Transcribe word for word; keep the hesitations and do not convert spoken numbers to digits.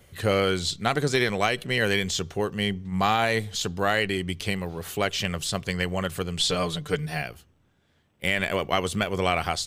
because not because they didn't like me or they didn't support me. My sobriety became a reflection of something they wanted for themselves and couldn't have. And I was met with a lot of hostility.